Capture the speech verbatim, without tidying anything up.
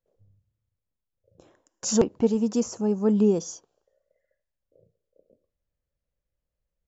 джой переведи своего лезь